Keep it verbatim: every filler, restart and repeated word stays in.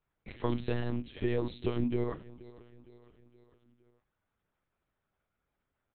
From sand fails to endure.